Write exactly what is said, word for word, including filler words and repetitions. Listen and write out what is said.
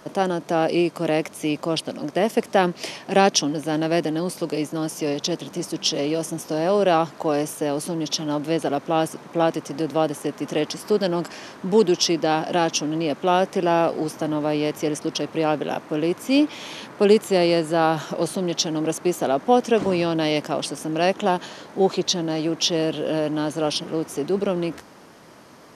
Tanata i korekciji koštanog defekta. Račun za navedene usluge iznosio je četiri tisuće osamsto eura, koje se osumnjičena obvezala platiti do dvadeset trećeg studenog. Budući da račun nije platila, ustanova je cijeli slučaj prijavila policiji. Policija je za osumnjičenom raspisala potragu i ona je, kao što sam rekla, uhićena jučer na zračnoj luci Dubrovnik.